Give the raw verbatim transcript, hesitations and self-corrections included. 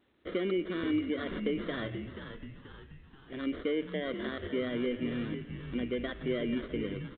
So many times you ask stay sad, and I'm so sad after I live now, and I go back to where I used to live.